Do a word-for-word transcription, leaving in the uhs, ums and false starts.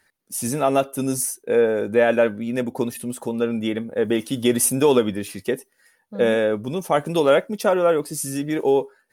Sizin anlattığınız e, değerler yine bu konuştuğumuz konuların diyelim e, belki gerisinde olabilir şirket. E, bunun farkında olarak mı çağırıyorlar yoksa sizi bir o